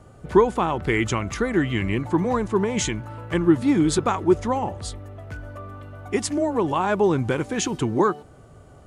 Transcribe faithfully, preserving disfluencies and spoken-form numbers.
Profile page on Trader Union for more information and reviews about withdrawals. It's more reliable and beneficial to work